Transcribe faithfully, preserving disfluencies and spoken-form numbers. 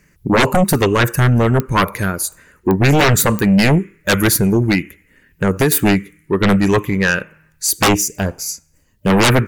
Welcome to the Lifetime Learner Podcast, where we learn something new every single week. Now this week, we're going to be looking at SpaceX. Now we have a